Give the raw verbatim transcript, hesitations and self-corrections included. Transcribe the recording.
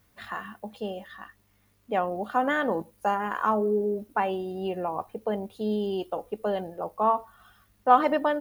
ค่ะ โอเคค่ะ เดี๋ยวคราวหน้าหนูจะเอาไปยืนรอพี่เปิ้ลที่โต๊ะพี่เปิ้ล แล้วก็รอให้พี่เปิ้ล